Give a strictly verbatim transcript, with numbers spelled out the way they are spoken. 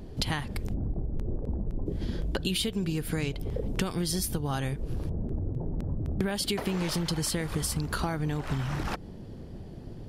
tack. But you shouldn't be afraid. Don't resist the water. Thrust your fingers into the surface and carve an opening.